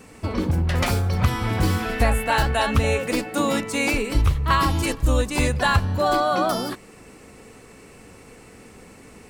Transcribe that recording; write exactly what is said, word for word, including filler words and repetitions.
Festa da negritude, atitude da cor.